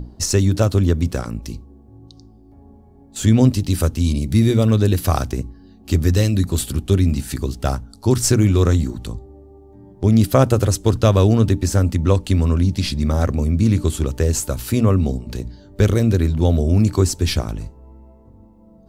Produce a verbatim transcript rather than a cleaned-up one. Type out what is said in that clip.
avesse aiutato gli abitanti. Sui Monti Tifatini vivevano delle fate che, vedendo i costruttori in difficoltà, corsero in loro aiuto. Ogni fata trasportava uno dei pesanti blocchi monolitici di marmo in bilico sulla testa fino al monte per rendere il Duomo unico e speciale.